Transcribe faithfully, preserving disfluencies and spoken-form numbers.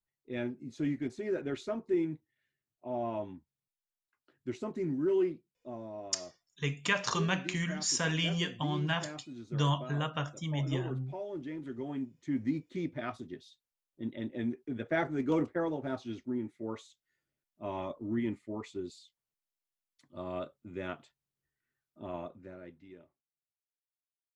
And so you can see that there's something, um, there's something really, uh, les quatre macules s'alignent en arc dans la partie médiane. Paul and James are going to the key passages, and and and the fact that they go to parallel passages reinforce uh, reinforces uh, that uh, that idea.